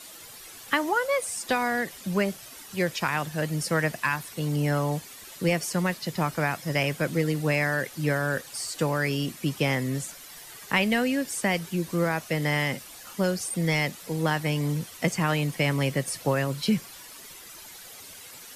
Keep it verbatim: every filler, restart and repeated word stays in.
I want to start with your childhood and sort of asking you, we have so much to talk about today, but really where your story begins. I know you've said you grew up in a close-knit, loving Italian family that spoiled you.